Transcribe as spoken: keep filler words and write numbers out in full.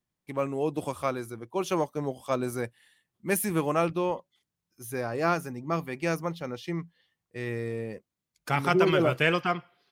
קיבלנו עוד הוכחה לזה, וכל שבוע קיבלנו הוכחה לזה. מסי ורונלדו, זה היה, זה נגמר, והגיע הזמן שאנשים... ככה אתה מבטל אותם?